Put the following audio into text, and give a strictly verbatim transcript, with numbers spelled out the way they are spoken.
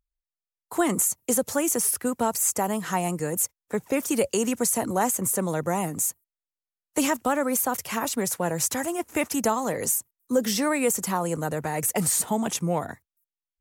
Quince is a place to scoop up stunning high-end goods for fifty to eighty percent less than similar brands. They have buttery soft cashmere sweaters starting at fifty dollars, luxurious Italian leather bags, and so much more.